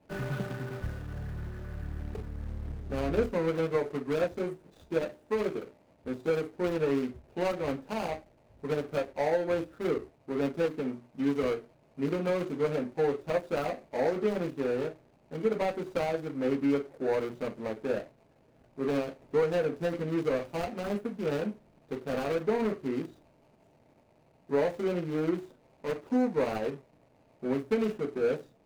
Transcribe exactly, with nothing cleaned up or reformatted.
Now on this one, we're going to go a progressive step further. Instead of putting a plug on top, we're going to cut all the way through. We're going to take and use our needle nose to go ahead and pull the tufts out, all the damaged area, and get about the size of maybe a quart or something like that. We're going to go ahead and take and use our hot knife again to cut out our donor piece. We're also going to use our tool guide when we finish with this